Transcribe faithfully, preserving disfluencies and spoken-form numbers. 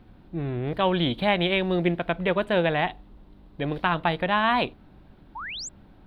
อืมเกาหลีแค่นี้เองมึงบินไปแป๊บเดียวก็เจอกันแล้วเดี๋ยวมึงตามไปก็ได้